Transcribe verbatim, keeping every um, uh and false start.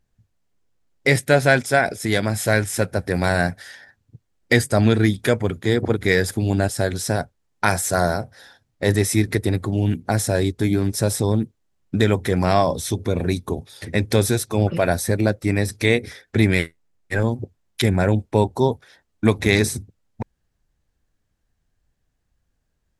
Esta salsa se llama salsa tatemada. Está muy rica, ¿por qué? Porque es como una salsa asada, es decir, que tiene como un asadito y un sazón de lo quemado súper rico. Entonces, como para hacerla tienes que primero quemar un poco lo que es